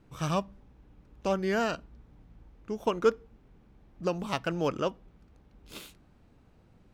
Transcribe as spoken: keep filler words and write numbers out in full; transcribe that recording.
ครับตอนเนี้ยทุกคนก็ลำบากกันหมดแล้ว